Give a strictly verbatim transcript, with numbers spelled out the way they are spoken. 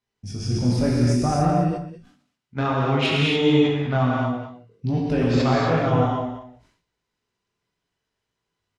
Se você consegue listar aí? Não, hoje não. Não tem. Não saiba não.